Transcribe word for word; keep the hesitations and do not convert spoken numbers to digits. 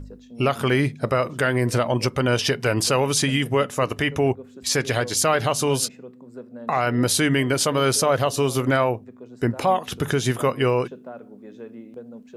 Luckily, about going into that entrepreneurship then, so obviously you've worked for other people, you said you had your side hustles. I'm assuming that some of those side hustles have now been parked because you've got your